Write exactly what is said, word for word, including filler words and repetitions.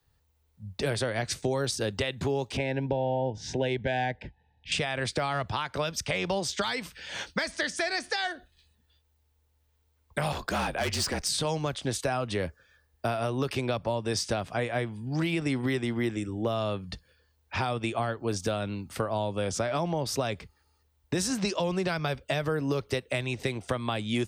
uh, sorry, X-Force, uh, Deadpool, Cannonball, Slayback, Shatterstar, Apocalypse, Cable, Strife, Mister Sinister. Oh, God, I just got so much nostalgia uh, looking up all this stuff. I, I really, really, really loved how the art was done for all this. I almost like, this is the only time I've ever looked at anything from my youth